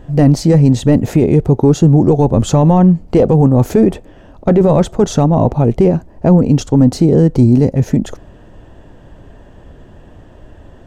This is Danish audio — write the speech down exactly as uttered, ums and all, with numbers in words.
Nancy og hendes mand ferie på godset Mullerup om sommeren, der hvor hun var født, og det var også på et sommerophold der, at hun instrumenterede dele af fynsk.